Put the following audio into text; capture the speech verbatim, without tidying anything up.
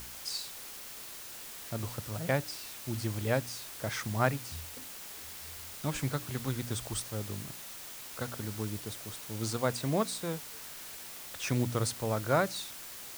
одухотворять, удивлять, кошмарить. В общем, как и любой вид искусства, я думаю. Как и любой вид искусства. Вызывать эмоции, к чему-то располагать,